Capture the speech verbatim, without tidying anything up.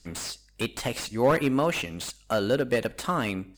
It takes your emotions a little bit of time